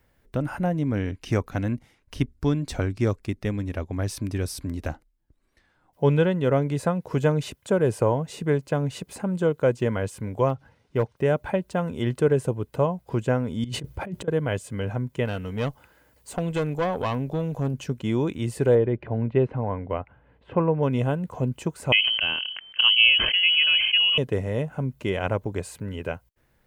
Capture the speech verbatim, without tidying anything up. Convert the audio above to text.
어떤 하나님을 기억하는 기쁜 절기였기 때문이라고 말씀드렸습니다. 오늘은 열왕기상 구 장 십 절에서 십일 장 십삼 절까지의 말씀과 역대하 팔 장 일 절에서부터 구 장 이십팔 절의 말씀을 함께 나누며 성전과 왕궁 건축 이후 이스라엘의 경제 상황과 솔로몬이 한 건축 사업에 대해 함께 알아보겠습니다.